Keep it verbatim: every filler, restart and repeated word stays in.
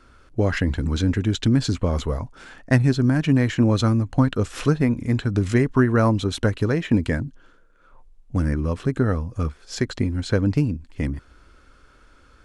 Washington was introduced to Missus Boswell, and his imagination was on the point of flitting into the vapory realms of speculation again, when a lovely girl of sixteen or seventeen came in.